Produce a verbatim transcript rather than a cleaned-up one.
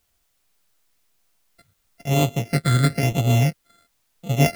ये सबसे पहली कैटेगरी है। ये